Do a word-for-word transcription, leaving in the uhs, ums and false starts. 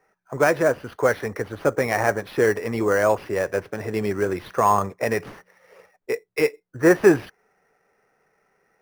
I'm glad you asked this question because it's something I haven't shared anywhere else yet that's been hitting me really strong. And it's, it, it this is